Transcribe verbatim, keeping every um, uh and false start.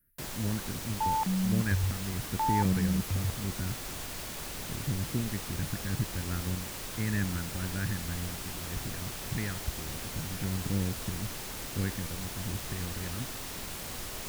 monessa niistä teorioista, mitä funkikirjassa käsitellään, on enemmän tai vähemmän jonkinlaisia reaktioita John Rawlsin oikeudenmukaisuusteoriaan.